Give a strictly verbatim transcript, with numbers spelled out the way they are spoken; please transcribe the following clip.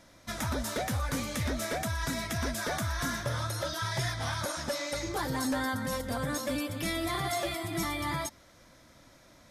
बलमा बेदर देख